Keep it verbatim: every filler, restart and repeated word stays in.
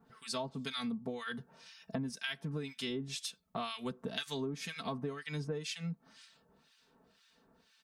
who's also been on the board and is actively engaged uh, with the evolution of the organization.